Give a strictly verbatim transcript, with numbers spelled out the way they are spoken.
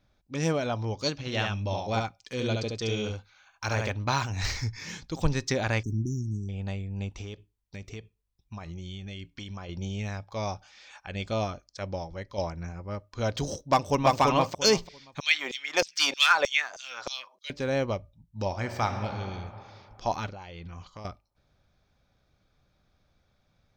ไม่ใช่เวลาบวกก็จะพยายามบอกว่าเออเราจะเจออะไรกันบ้าง ทุกคนจะเจออะไรกันบ้างในในในเทปในเทปใหม่นี้ในปีใหม่นี้นะครับก็อันนี้ก็จะบอกไว้ก่อนนะครับว่าเผื่อทุกบางคนมาฟังแล้วเอ้ยทำไมอยู่ดีมีเรื่องจีนวะอะไรเงี้ยเออก็จะได้แบบบอกให้ฟังว่าเออเพราะอะไรเนาะก็